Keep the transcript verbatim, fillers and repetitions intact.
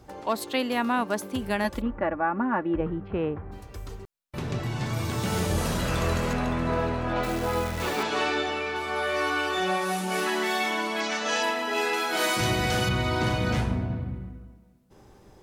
ઓસ્ટ્રેલિયામાં વસ્તી ગણતરી કરવામાં આવી રહી છે.